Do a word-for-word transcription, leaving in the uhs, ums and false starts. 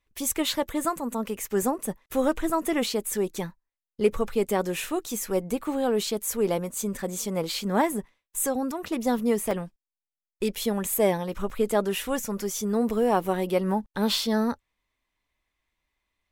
puisque je serai présente en tant qu'exposante pour représenter le shiatsu équin. Les propriétaires de chevaux qui souhaitent découvrir le shiatsu et la médecine traditionnelle chinoise seront donc les bienvenus au salon. Et puis on le sait, hein, les propriétaires de chevaux sont aussi nombreux à avoir également un chien,